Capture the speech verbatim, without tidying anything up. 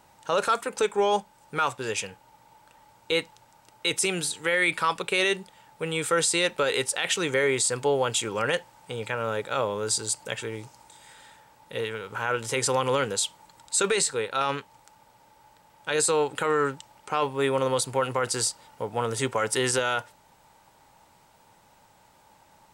Helicopter click roll, mouth position. It it seems very complicated when you first see it, but it's actually very simple once you learn it, and you're kind of like, oh, this is actually, it, how did it take so long to learn this? So basically, um, I guess I'll cover probably one of the most important parts is, or one of the two parts is, uh,